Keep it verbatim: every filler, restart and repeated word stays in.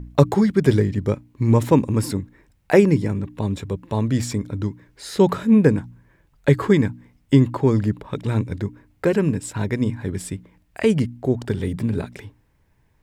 ꯑꯀꯣꯏꯕꯗ ꯂꯩꯔꯤꯕ ꯃꯐꯝ ꯑꯃꯁꯨꯡ ꯑꯩꯅ ꯌꯥꯝꯅ ꯄꯥꯝꯖꯕ ꯄꯥꯝꯕꯤꯁꯤꯡ ꯑꯗꯨ ꯁꯣꯛꯍꯟꯗꯅ ꯑꯩꯈꯣꯏꯅ ꯏꯪꯈꯣꯜꯒꯤ ꯐꯛꯂꯥꯡ ꯑꯗꯨ ꯀꯔꯝꯅ ꯁꯥꯒꯅꯤ ꯍꯥꯏꯕꯁꯤ ꯑꯩꯒꯤ ꯀꯣꯛꯇ ꯂꯩꯗꯨꯅ ꯂꯥꯛꯂꯤ꯫